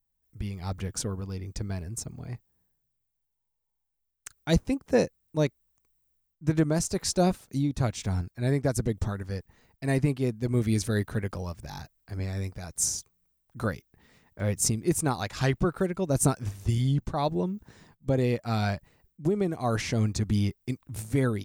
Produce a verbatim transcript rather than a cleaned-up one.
being objects or relating to men in some way. I think that, like, the domestic stuff you touched on, and I think that's a big part of it. And I think it, the movie is very critical of that. I mean, I think that's great. Uh, it seems it's not like hypercritical. That's not the problem, but it, uh, women are shown to be in, very